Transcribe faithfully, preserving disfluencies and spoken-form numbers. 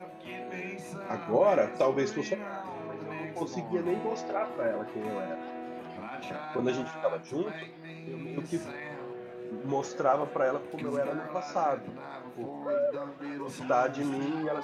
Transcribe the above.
Agora, talvez fosse, mas eu não conseguia nem mostrar pra ela quem eu era. Quando a gente ficava junto, eu meio que mostrava pra ela como eu era no passado. Gostar de mim e ela